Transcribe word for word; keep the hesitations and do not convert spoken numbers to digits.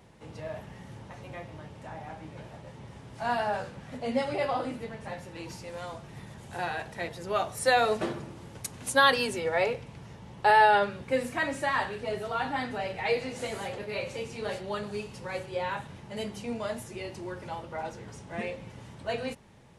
I think I can like die happy to have it. Uh, and then we have all these different types of H T M L uh, types as well. So it's not easy, right? Because um, it's kind of sad because a lot of times, like I usually say, like, okay, it takes you like one week to write the app, and then two months to get it to work in all the browsers, right? Like we.